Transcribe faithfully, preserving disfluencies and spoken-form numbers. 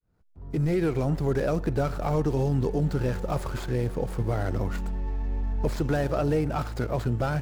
In Nederland worden elke dag oudere honden onterecht afgeschreven of verwaarloosd. Of ze blijven alleen achter als hun baas